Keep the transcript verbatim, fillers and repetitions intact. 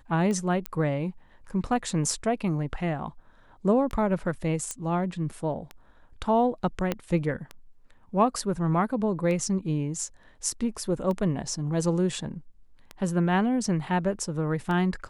eyes light gray, complexion strikingly pale, lower part of her face large and full, tall, upright figure. Walks with remarkable grace and ease, speaks with openness and resolution, has the manners and habits of a refined class.